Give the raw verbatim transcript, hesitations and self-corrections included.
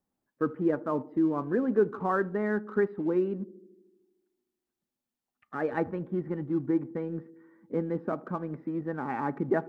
for P F L two. Um, really good card there, Chris Wade. I, I think he's going to do big things in this upcoming season. I, I could definitely